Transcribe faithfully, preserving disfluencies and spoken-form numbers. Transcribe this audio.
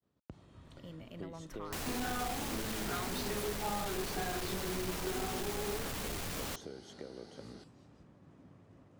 in in a long time. Skeleton.